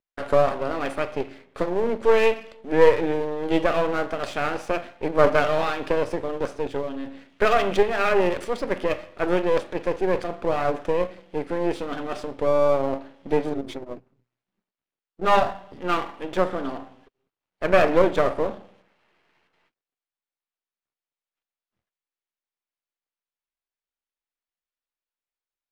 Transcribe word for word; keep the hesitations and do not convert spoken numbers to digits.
d'accordo, no? Ma infatti comunque gli darò un'altra chance e guarderò anche la seconda stagione. Però in generale, forse perché avevo delle aspettative troppo alte e quindi sono rimasto un po' deluso. No, no, il gioco no. È bello il gioco?